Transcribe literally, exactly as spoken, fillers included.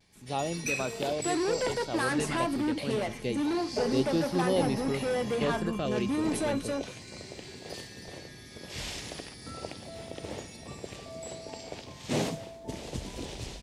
Saben demasiado rico el sabor del maracuyá con el cheesecake. De hecho es uno de mis postres favoritos.